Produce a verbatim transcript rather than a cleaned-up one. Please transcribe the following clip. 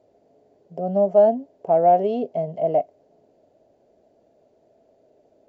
Donovan Paralee and Alek